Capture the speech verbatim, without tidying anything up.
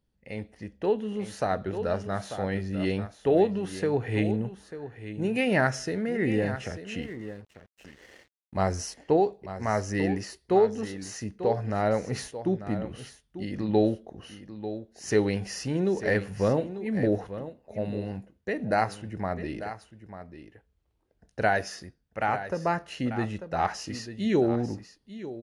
Entre todos os sábios das nações e em todo o seu reino, ninguém há semelhante a ti. Mas, to, mas eles todos se tornaram estúpidos e loucos. Seu ensino é vão e morto, como um pedaço de madeira. Traz-se prata batida de Tarsis e ouro,